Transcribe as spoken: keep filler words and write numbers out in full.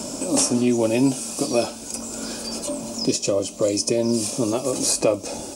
That's the new one in. Got the discharge brazed in, and that little stub